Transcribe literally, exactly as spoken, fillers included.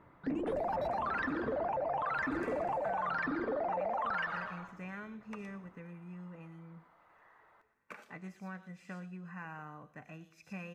Today I'm here with the review, and I just wanted to show you how the H K